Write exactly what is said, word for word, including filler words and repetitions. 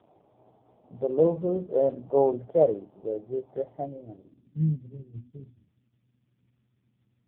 The lotus and gold carriage were just a hanging on.